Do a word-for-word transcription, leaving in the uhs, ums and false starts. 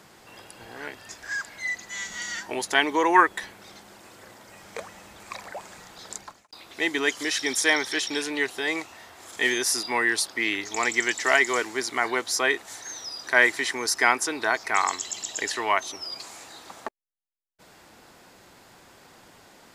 Alright. Almost time to go to work. Maybe Lake Michigan salmon fishing isn't your thing. Maybe this is more your speed. Want to give it a try? Go ahead and visit my website, kayak fishing wisconsin dot com. Thanks for watching.